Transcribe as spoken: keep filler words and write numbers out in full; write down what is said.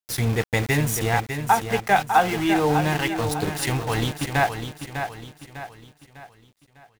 su independencia, África ha vivido una reconstrucción política